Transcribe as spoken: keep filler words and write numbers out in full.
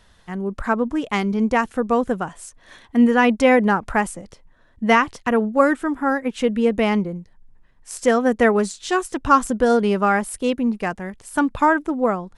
and would probably end in death for both of us, and that I dared not press it. That, at a word from her, it should be abandoned. Still, that there was just a possibility of our escaping together to some part of the world